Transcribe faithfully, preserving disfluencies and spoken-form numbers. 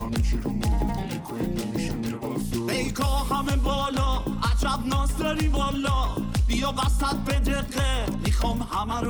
ای کا همه بالا عجب ناز داری والا بیا وسط به دقه میخوام همه رو